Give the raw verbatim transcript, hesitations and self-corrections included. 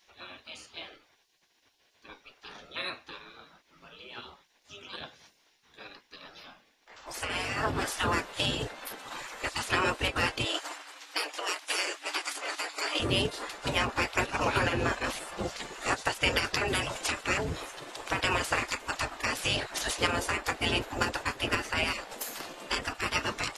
uh, S N. Kapitannya beliau hilaf katanya. Saya Wasrawati atas nama pribadi dan keluarga pada kesempatan kali ini menyampaikan permohonan maaf atas tindakan dan ucapan kepada masyarakat Kota Bekasi, khususnya masyarakat elit membantu aktivitas saya dan kepada Bapak